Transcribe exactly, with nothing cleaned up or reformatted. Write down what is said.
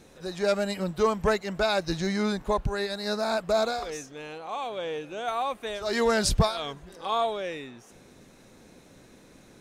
Did you have any, when doing Breaking Bad, did you use incorporate any of that badass? Always, man, always. They're all family. So you were inspired? Um, always.